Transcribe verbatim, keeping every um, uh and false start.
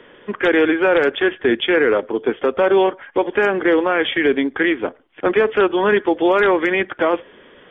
că realizarea acestei cereri a protestatarilor va putea îngreuna ieșirea din criză. În piața Adunării Populare au venit cazuri